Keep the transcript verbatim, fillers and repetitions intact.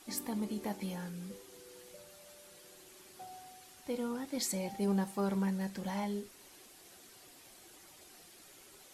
esta meditación, pero ha de ser de una forma natural,